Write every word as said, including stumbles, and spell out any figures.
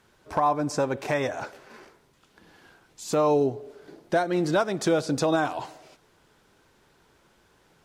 province of Achaia. So that means nothing to us until now.